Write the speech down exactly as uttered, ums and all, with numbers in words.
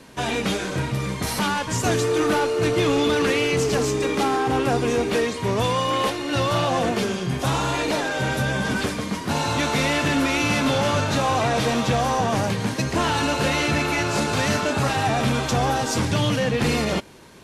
I'd search throughout the human race just to find a lovelier face for all, Lord. You're giving me more joy than joy. The kind of baby gets with a brand new toy, so don't let it in.